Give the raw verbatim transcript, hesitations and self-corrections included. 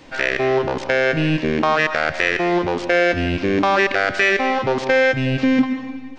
右前、右前、右前。